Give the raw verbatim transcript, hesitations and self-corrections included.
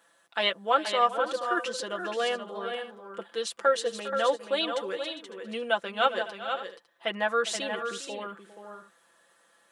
I at once offered to purchase it of the landlord, but this person made no claim to it, knew nothing of it, had never seen it before.